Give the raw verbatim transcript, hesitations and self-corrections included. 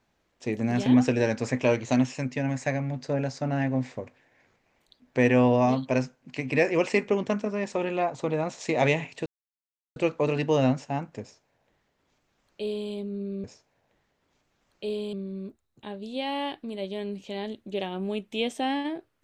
Sí, tienden a ser más ¿Ya? solitarios. Entonces, claro, quizá en ese sentido no me sacan mucho de la zona de confort. Pero ¿Ya? ah, para, que, quería igual seguir preguntándote sobre la sobre danza. Sí, habías hecho otro, otro tipo de danza antes. Em, em, había, mira, yo en general yo era muy tiesa